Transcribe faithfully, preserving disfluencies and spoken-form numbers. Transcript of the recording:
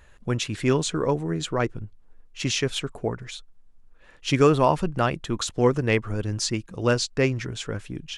When she feels her ovaries ripen, she shifts her quarters. She goes off at night to explore the neighborhood and seek a less dangerous refuge.